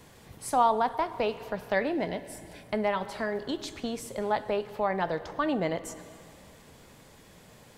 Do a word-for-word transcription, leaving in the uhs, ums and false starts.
So I'll let that bake for thirty minutes, and then I'll turn each piece and let bake for another twenty minutes.